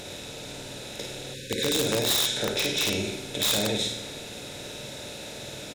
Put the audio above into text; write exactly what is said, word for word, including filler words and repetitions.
Because of this, Cartucci decided